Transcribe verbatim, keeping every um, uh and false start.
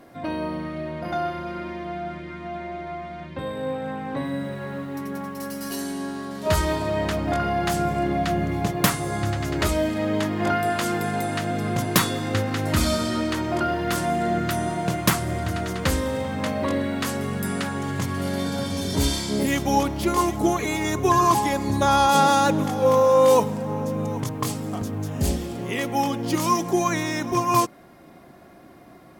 Chuku ibu kimado, ibu chuku ibu.